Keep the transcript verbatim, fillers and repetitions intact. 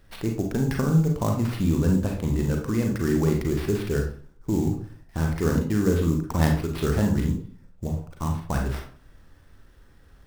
Stapleton turned upon his heel and beckoned in a peremptory way to his sister, who, after an irresolute glance at Sir Henry, walked off by the